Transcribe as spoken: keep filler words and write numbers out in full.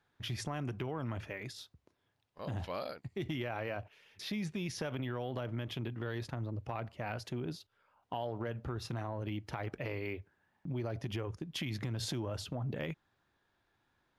She slammed the door in my face. Oh, fun. yeah, yeah. She's the seven-year-old, I've mentioned it various times on the podcast, who is all red personality, type A. We like to joke that she's going to sue us one day.